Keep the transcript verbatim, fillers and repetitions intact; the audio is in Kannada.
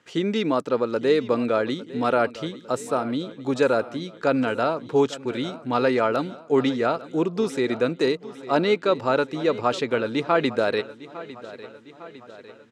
ಹಿಂದಿ ಮಾತ್ರವಲ್ಲದೆ ಬಂಗಾಳಿ, ಮರಾಠಿ, ಅಸ್ಸಾಮಿ, ಗುಜರಾತಿ, ಕನ್ನಡ, ಭೋಜ್ಪುರಿ, ಮಲಯಾಳಂ, ಒಡಿಯಾ, ಉರ್ದು ಸೇರಿದಂತೆ ಅನೇಕ ಭಾರತೀಯ ಭಾಷೆಗಳಲ್ಲಿ ಹಾಡಿದ್ದಾರೆ.